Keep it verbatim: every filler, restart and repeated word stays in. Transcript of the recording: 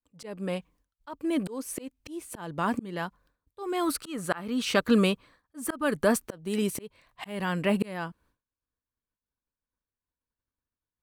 جب میں اپنے دوست سے تیس سال بعد ملا تو میں اس کی ظاہری شکل میں زبردست تبدیلی سے حیران رہ گیا۔